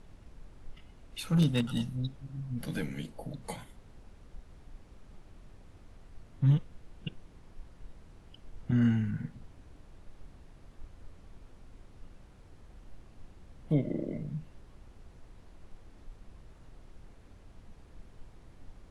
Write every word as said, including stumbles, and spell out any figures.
一人でインドでも行こうか。んうん。おう。